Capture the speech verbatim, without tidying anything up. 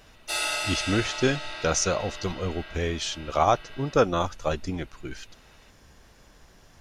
Ich möchte, dass er auf dem Europäischen Rat und danach drei Dinge prüft.